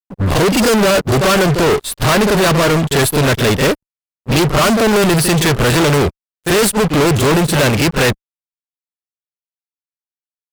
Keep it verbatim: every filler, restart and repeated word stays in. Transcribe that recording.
భౌతికంగా దుకాణంతో స్థానిక వ్యాపారం చేస్తున్నట్లయితే మీ ప్రాంతంలో నివసించే ప్రజలను ఫేస్బుక్ లో జోడించడానికి ప్రయత్నం